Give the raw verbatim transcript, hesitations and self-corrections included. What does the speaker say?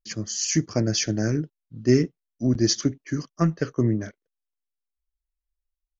supranationales des ou des structures intercommunales.